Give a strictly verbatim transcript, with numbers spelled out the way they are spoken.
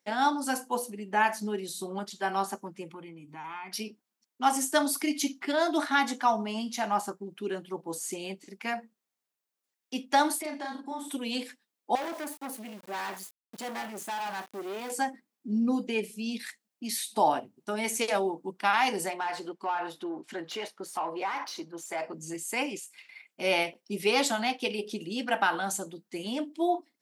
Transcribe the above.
Olhamos as possibilidades no horizonte da nossa contemporaneidade, nós estamos criticando radicalmente a nossa cultura antropocêntrica e estamos tentando construir outras possibilidades de analisar a natureza no devir histórico. Então, esse é o, o Kairos, a imagem do Kairos do Francesco Salviati, do século dezesseis, é, e vejam, né, que ele equilibra a balança do tempo